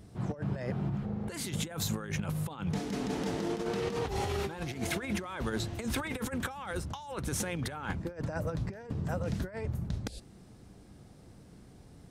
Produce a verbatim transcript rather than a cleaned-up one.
Coordinate. This is Jeff's version of fun. Managing three drivers in three different cars all at the same time. Good, that looked good. That looked great.